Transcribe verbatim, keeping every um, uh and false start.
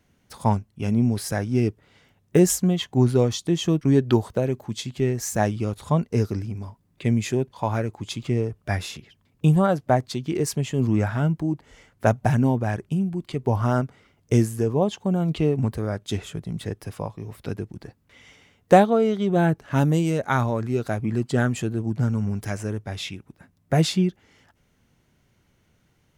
خان یعنی مسیب اسمش گذاشته شد روی دختر کوچیک صیاد خان اقلیما که میشد خواهر کوچیک بشیر. اینها از بچگی اسمشون روی هم بود و بنابر این بود که با هم ازدواج کنن که متوجه شدیم چه اتفاقی افتاده بوده. دقایقی بعد همه اهالی قبیله جمع شده بودن و منتظر بشیر بودن. بشیر